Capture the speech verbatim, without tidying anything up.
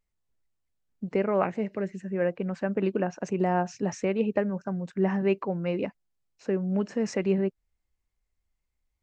de rodajes, por decirlo así, ¿verdad? Que no sean películas, así las, las series y tal me gustan mucho, las de comedia. Soy mucho de series de